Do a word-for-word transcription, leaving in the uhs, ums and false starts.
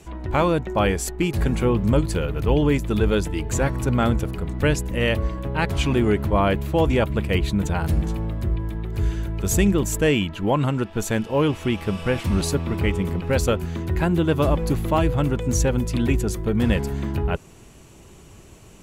powered by a speed-controlled motor that always delivers the exact amount of compressed air actually required for the application at hand. The single-stage one hundred percent oil-free compression reciprocating compressor can deliver up to five hundred seventy liters per minute at